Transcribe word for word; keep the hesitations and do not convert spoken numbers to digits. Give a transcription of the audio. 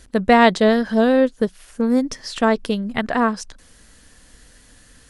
The badger heard the flint striking and asked,